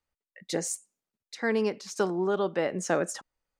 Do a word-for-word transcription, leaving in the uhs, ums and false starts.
just turning it just a little bit. And so it's